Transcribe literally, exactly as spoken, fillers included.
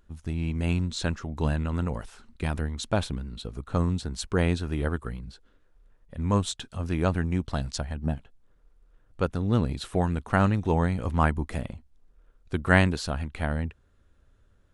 of the main central glen on the north, gathering specimens of the cones and sprays of the evergreens, and most of the other new plants I had met. But the lilies formed the crowning glory of my bouquet, the grandest I had carried,